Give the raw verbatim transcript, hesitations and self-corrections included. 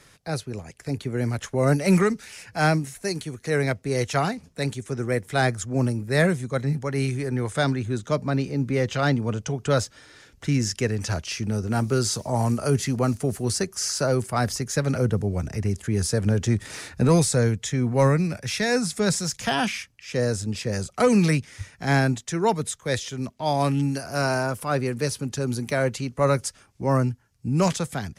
As we like. Thank you very much, Warren Ingram. Um, thank you for clearing up B H I. Thank you for the red flags warning there. If you've got anybody in your family who's got money in B H I and you want to talk to us, please get in touch. You know the numbers on oh two one four four six oh five six seven oh one one eight eight three oh seven oh two. And also to Warren, shares versus cash, shares and shares only. And to Robert's question on uh, five-year investment terms and guaranteed products, Warren, not a fan.